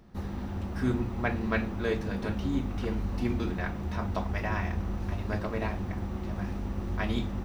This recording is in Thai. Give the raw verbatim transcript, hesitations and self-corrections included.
คือมันมันเลยเถิดจนที่ทีมทีมอื่นนะทำต่อไม่ได้อะอันนี้มันก็ไม่ได้เหมือนกันใช่ไหมอันนี้